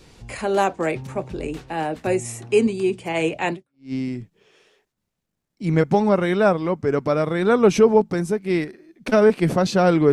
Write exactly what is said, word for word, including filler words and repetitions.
collaborate properly, uh, both in the U K and... Y, y me pongo a arreglarlo, pero para arreglarlo yo, vos pensás que cada vez que falla algo